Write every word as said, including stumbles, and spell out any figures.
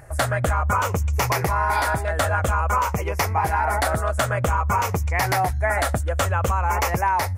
Se me escapa, Superman, el de la capa. Ellos se embalaron, pero no se me escapa. Que lo que, yo fui la para de este lado.